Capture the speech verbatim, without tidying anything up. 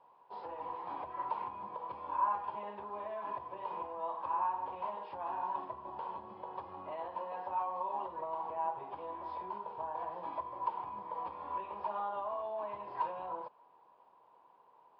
I can do everything, well I can try. And as I roll along I begin to find things aren't always just